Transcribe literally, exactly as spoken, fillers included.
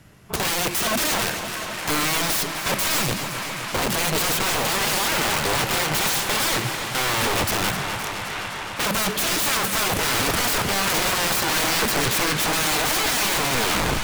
Church